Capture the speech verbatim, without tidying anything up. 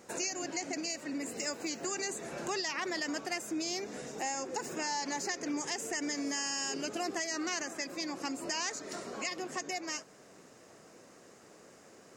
وثلاثمائة في في تونس كل عمل مترسمين. وقف نشاط المؤسسة من ثلاثين مارس ألفين وخمسطاش. قعدوا الخدامة